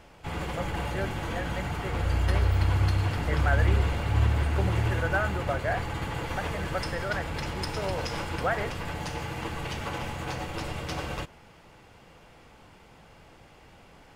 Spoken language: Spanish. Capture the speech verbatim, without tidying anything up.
Finalmente en Madrid como que se trataban de opacar, más que en el Barcelona que hizo Suárez.